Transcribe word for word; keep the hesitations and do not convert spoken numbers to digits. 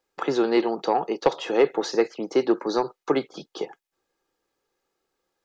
emprisonné longtemps et torturé pour ses activités d'opposant politique.